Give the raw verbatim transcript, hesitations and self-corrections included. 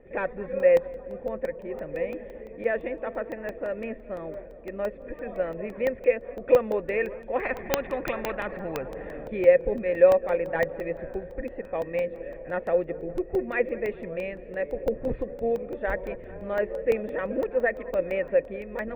Sindicato dos Médicos encontra aqui também, e a gente está fazendo essa menção que nós precisamos, e vimos que o clamor deles corresponde com o clamor das ruas, que é por melhor qualidade de serviço público, principalmente na saúde pública, por mais investimentos, né, por concurso público, já que nós temos já muitos equipamentos aqui, mas não